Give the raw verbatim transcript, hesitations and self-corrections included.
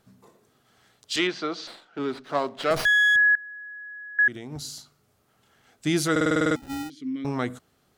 Jesus, who is called just greetings. These are the among my